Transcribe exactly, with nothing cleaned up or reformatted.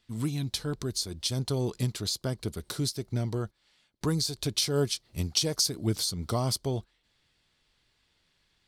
reinterprets a gentle, introspective acoustic number, brings it to church, injects it with some gospel,